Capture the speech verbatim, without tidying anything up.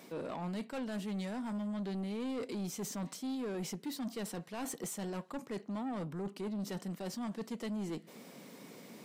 euh, en école d'ingénieur, à un moment donné, il s'est senti, euh, il s'est plus senti à sa place, et ça l'a complètement euh, bloqué d'une certaine façon, un peu tétanisé.